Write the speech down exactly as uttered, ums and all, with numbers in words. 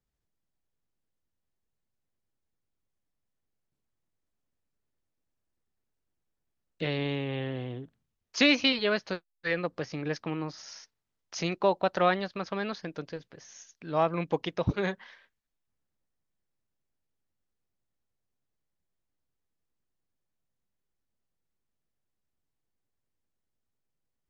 Eh, sí, sí, llevo estudiando pues inglés como unos cinco o cuatro años más o menos, entonces pues lo hablo un poquito.